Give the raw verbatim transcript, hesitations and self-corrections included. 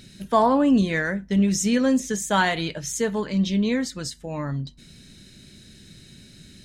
The following year, the New Zealand Society of Civil Engineers was formed.